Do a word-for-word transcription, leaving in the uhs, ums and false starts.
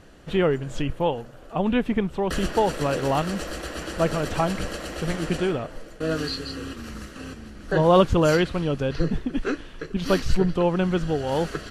G or even C four. I wonder if you can throw C four to like land, like on a tank. Do you think we could do that? Yeah, this is it. Well, that looks hilarious when you're dead. You just like slumped over an invisible wall.